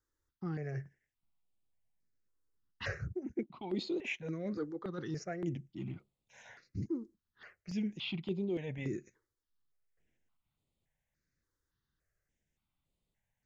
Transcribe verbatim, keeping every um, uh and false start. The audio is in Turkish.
Aynen. Koysun işte, ne olacak? Bu kadar insan gidip geliyor. Bizim şirketin de öyle bir